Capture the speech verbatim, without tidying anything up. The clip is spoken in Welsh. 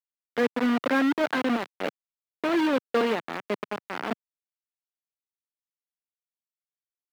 Rydyn yn gwrando ar y merched. Pwy yw'r ddwy yma gyda fan?